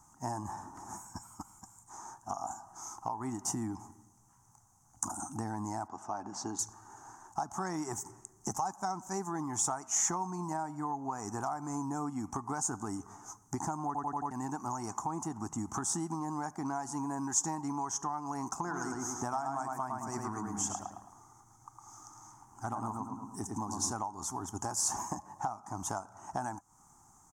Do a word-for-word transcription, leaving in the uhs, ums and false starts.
And uh, I'll read it to you uh, there in the Amplified. It says, I pray if If I found favor in your sight, show me now your way, that I may know you progressively, become more and intimately acquainted with you, perceiving and recognizing and understanding more strongly and clearly, that I might find favor in your sight. I don't know if Moses said all those words, but that's how it comes out. And I'm